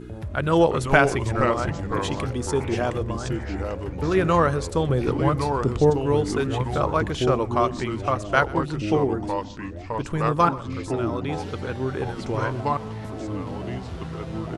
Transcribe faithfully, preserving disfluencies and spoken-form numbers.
I know what was passing in her life, if she can be said to have a mind. Eleonora has told me that once the poor girl said she felt like a shuttlecock being tossed backwards and forwards between the violent personalities of Edward and his wife.